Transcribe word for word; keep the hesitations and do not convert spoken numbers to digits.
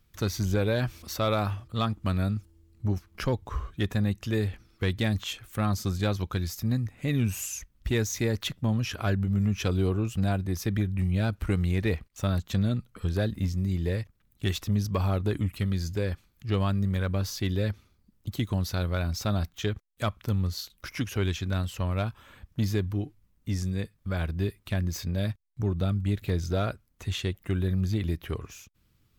Sizlere Sarah Langman'ın, bu çok yetenekli ve genç Fransız caz vokalistinin henüz piyasaya çıkmamış albümünü çalıyoruz. Neredeyse bir dünya premieri. Sanatçının özel izniyle geçtiğimiz baharda ülkemizde Giovanni Mirabassi ile iki konser veren sanatçı yaptığımız küçük söyleşiden sonra bize bu izni verdi. Kendisine buradan bir kez daha teşekkürlerimizi iletiyoruz.